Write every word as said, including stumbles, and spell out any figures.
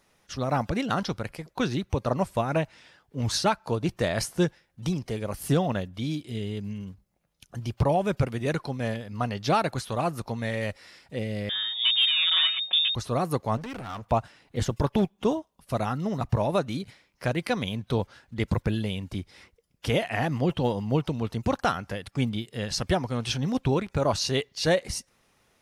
sulla rampa di lancio, perché così potranno fare un sacco di test di integrazione, di, ehm, di prove per vedere come maneggiare questo razzo, come eh, questo razzo quando in rampa, e soprattutto faranno una prova di caricamento dei propellenti, che è molto molto molto importante. Quindi eh, sappiamo che non ci sono i motori, però se c'è